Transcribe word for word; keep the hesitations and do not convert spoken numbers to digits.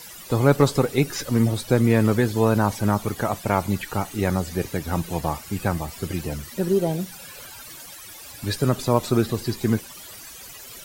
Tohle je Prostor X a mým hostem je nově zvolená senátorka a právnička Jana Zwiertek-Hamplová. Vítám vás, dobrý den. Dobrý den. Vy jste napsala v souvislosti s těmi